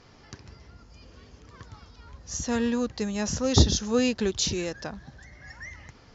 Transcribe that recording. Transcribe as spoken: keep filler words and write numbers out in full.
салют ты меня слышишь выключи это